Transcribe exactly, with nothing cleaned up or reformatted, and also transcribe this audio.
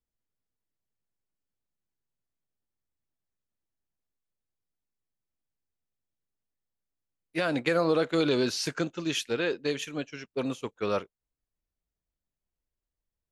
Yani genel olarak öyle ve sıkıntılı işlere devşirme çocuklarını sokuyorlar.